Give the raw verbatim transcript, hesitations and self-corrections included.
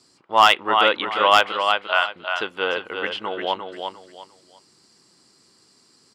like revert like, your drive, drive um, to the original, original one. one.